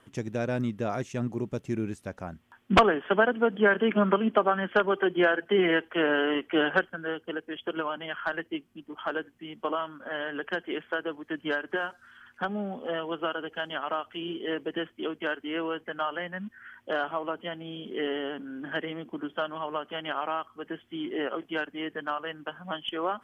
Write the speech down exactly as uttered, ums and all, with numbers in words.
چەکدارانی داعش یان گروپە تیرۆریستەکان. بەڵێ سەبارەت بە دیاردەی گەندەڵی تەبان ێستا بۆتە دیاردەیەک کە هەرچەندە کە لە پێشتر لەوانەیە حالەتێک بیت و حالەت بی بەڵام لە کاتی ئێستادا بووتە دیاردە هەموو وەزارەتەکانی عراقی بەدەستی ئەو دیاردەیەوە دەناڵێنن هاوڵاتیانی هەرێمی کوردستان و هاوڵاتیانی عراق بەدەستی ئەو دیاردەیە دەناڵێن بە هەمان شێوە